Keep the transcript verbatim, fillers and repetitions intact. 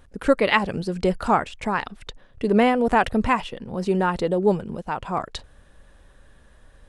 The crooked atoms of Descartes triumphed. To the man without compassion was united a woman without heart.